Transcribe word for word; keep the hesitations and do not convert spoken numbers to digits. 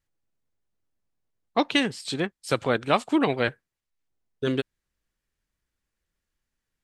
Ok, stylé. Ça pourrait être grave cool en vrai. J'aime bien.